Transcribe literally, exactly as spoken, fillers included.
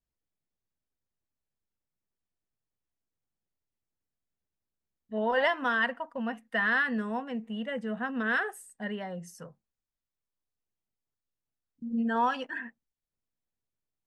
Hola Marcos, ¿cómo está? No, mentira, yo jamás haría eso. No, yo,